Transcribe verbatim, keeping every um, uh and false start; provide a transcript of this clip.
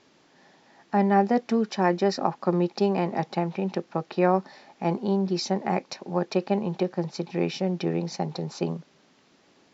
Another two charges of committing and attempting to procure an indecent act were taken into consideration during sentencing.